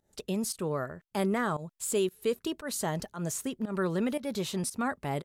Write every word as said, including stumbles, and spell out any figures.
in-store. And now, save fifty percent on the Sleep Number limited edition smart bed,